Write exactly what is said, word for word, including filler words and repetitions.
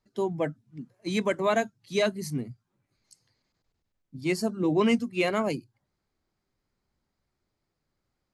तो बट ये बंटवारा किया किसने? ये सब लोगों ने तो किया ना भाई।